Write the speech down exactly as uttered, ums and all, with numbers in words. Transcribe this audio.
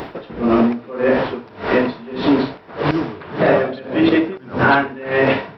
for any suggestions and appreciate it. And uh,